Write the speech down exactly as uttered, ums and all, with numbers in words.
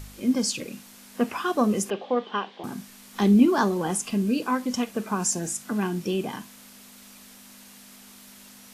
industry. The problem is the core platform. A new L O S can re-architect the process around data.